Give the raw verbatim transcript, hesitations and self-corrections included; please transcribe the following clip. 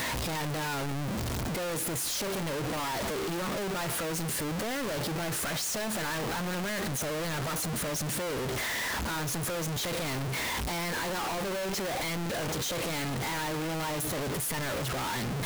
and um, there was this chicken that we bought that you don't really buy frozen food there, like you buy fresh stuff, and I, I'm an American, so I bought some frozen food, um, some frozen chicken, and I got all the way to the end of the chicken, and I realized that at the center it was rotten.